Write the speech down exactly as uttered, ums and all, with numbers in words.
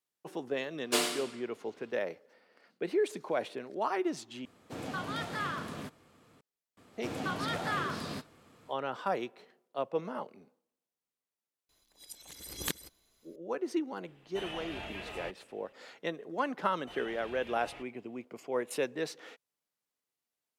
Beautiful then, and it's still beautiful today. But here's the question: why does Jesus take these guys on a hike up a mountain? What does he want to get away with these guys for? And one commentary I read last week or the week before, it said this: